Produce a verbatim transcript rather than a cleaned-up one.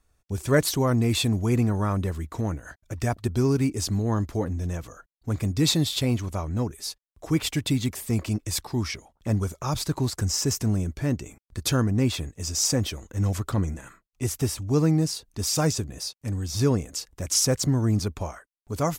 With threats to our nation waiting around every corner, adaptability is more important than ever. When conditions change without notice, quick strategic thinking is crucial. And with obstacles consistently impending, determination is essential in overcoming them. It's this willingness, decisiveness, and resilience that sets Marines apart. With our